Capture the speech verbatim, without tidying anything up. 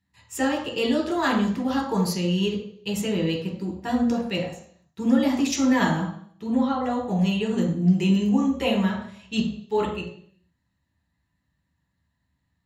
Sabes que el otro año tú vas a conseguir ese bebé que tú tanto esperas. Tú no le has dicho nada, tú no has hablado con ellos de, de ningún tema y porque